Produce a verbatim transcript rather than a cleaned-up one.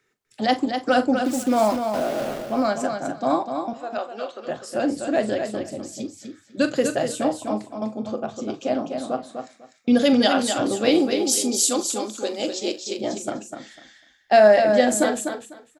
l'accomplissement euh, pendant un certain temps en faveur d'une autre personne, sous la direction de celle-ci, de prestations en, en contrepartie desquelles on reçoit une rémunération. Donc, vous voyez, une définition, si on le connaît, qui est, qui est bien simple. Euh, bien simple.